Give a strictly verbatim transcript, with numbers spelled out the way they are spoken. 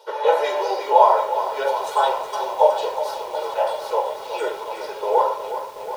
Every room you are, you have to find two objects. So here is a door.